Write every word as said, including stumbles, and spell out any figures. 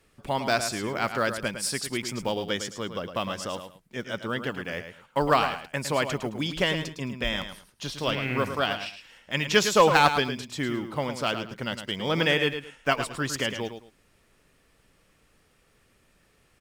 Pombasu, after I'd spent six weeks in the bubble, basically like by myself at the rink every day, arrived. And so I took a weekend in Banff just to like refresh. And it just so happened to coincide with the Canucks being eliminated. That was pre-scheduled.